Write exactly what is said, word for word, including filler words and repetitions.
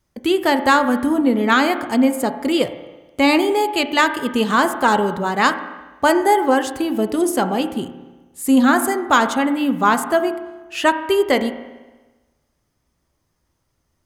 તી કરતાં વધુ નિર્ણાયક અને સક્રિય તેણીને કેટલાક ઇતિહાસકારો દ્વારા પંદર વર્ષથી વધુ સમયથી સિંહાસન પાછળની વાસ્તવિક શક્તિ તરીકે